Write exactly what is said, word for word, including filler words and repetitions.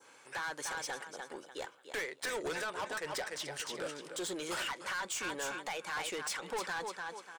大家的想象可能不一样。对，这个文章他不肯讲清楚的，嗯、就是你是喊他去呢，带他去，强迫他